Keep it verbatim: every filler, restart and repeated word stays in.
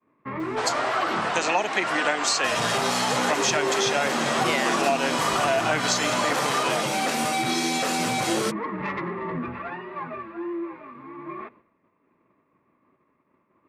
There's a lot of people you don't see from show to show. Yeah. There's a lot of uh, overseas people.